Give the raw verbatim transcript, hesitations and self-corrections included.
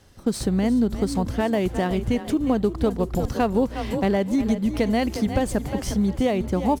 Cette semaine, notre centrale a été arrêtée tout le mois d'octobre pour travaux. La digue du canal qui passe à proximité a été renforcée.